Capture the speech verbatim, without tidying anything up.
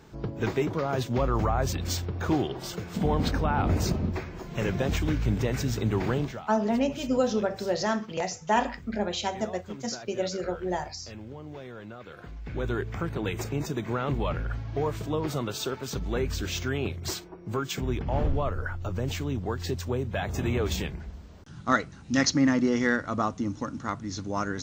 The vaporized water rises, cools, forms clouds, and eventually condenses into raindrops. El graner té dues obertures àmplies d'arc rebaixat de petites pedres irregulars. And one way or another, whether it percolates into the groundwater or flows on the surface of lakes or streams, virtually all water eventually works its way back to the ocean. All right, next main idea here about the important properties of water is